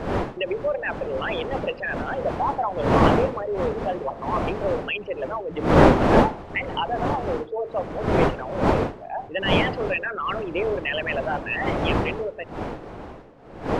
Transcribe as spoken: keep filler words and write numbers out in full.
இந்த before and ஆஃப்டர்லாம் என்ன பிரச்சனைனா இதை பார்க்குறவங்களுக்கு அதே மாதிரி ஒரு ரிசல்ட் வரணும் அப்படின்ற ஒரு மைண்ட் செட்டில் தான் அவங்க ஜிம் பண்ணுறாங்க. அண்ட் அதை தான் அவங்க ஒரு சோர்ஸ் ஆஃப் மோட்டிவேஷனாகவும் வச்சுருக்காங்க. இதை நான் ஏன் சொல்கிறேன்னா நானும் இதே ஒரு நிலைமையில தான் இருந்தேன். என் ஃப்ரெண்டு ஒரு